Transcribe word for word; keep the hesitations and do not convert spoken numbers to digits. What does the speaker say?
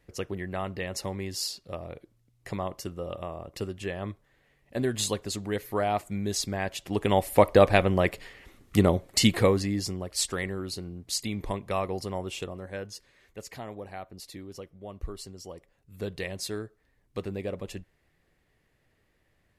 It's like when your non-dance homies uh, come out to the uh, to the jam, and they're just like this riff-raff, mismatched, looking all fucked up, having like, you know, tea cozies and like strainers and steampunk goggles and all this shit on their heads. That's kind of what happens too. It's like one person is like the dancer, but then they got a bunch of